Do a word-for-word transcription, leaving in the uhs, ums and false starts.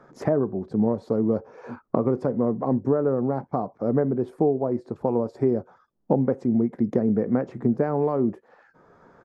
terrible tomorrow. So uh, I've got to take my umbrella and wrap up. Uh, remember, there's four ways to follow us here on Betting Weekly Game Bet Match. You can download